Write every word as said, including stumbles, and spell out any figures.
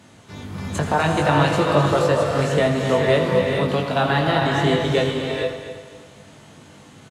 Sekarang kita masuk ke proses pengisian nitrogen. Untuk tekanannya di C tiga.